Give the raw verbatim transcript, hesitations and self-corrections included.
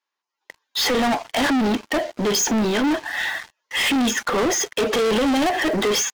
Selon Hermippe de Smyrne, Philiscos était l'élève de